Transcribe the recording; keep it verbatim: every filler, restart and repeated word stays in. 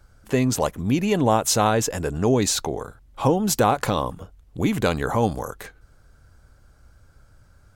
Things like median lot size and a noise score. Homes dot com. We've done your homework.